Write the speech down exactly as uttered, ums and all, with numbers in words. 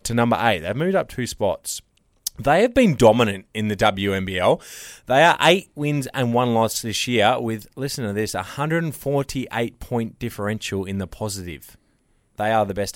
to number eight. They've moved up two spots. They have been dominant in the W N B L. They are eight wins and one loss this year with, listen to this, one hundred forty-eight point differential in the positive. They are the best